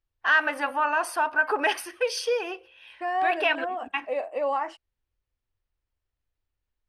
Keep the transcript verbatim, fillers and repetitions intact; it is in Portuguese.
Ah, mas eu vou lá só para comer sushi. Cara, Porque não, eu, eu acho